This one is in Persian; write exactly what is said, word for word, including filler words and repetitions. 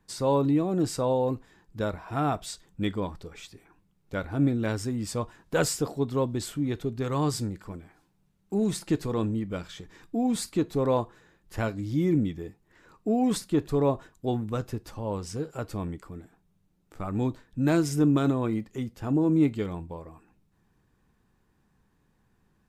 سالیان سال در حبس نگاه داشته. در همین لحظه عیسی دست خود را به سوی تو دراز میکنه. اوست که تو را میبخشه، اوست که تو را تغییر میده، اوست که تو را قوت تازه عطا میکنه. فرمود نزد من آیید ای تمامی گرانباران.